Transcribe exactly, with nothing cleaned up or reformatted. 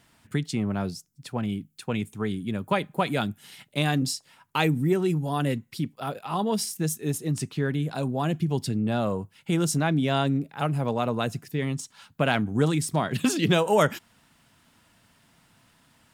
preaching when I was twenty, twenty-three, you know, quite, quite young. And I really wanted people, uh, almost this, this insecurity. I wanted people to know, hey, listen, I'm young. I don't have a lot of life experience, but I'm really smart, you know, or